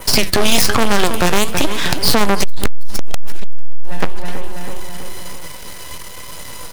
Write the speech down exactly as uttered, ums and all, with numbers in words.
Costituiscono le pareti, sono disposti